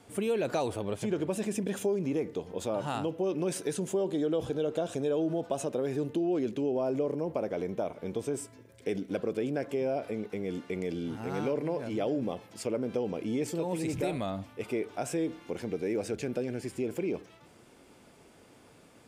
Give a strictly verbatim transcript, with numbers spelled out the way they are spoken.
Frío la causa, por ejemplo. Sí, lo que pasa es que siempre es fuego indirecto. O sea, no puedo, no es, es un fuego que yo lo genero acá, genera humo, pasa a través de un tubo y el tubo va al horno para calentar. Entonces, el, la proteína queda en, en, el, en, el, ah, en el horno mira. y ahuma, solamente ahuma. Y es una técnica, sistema. Es que hace, por ejemplo, te digo, hace ochenta años no existía el frío.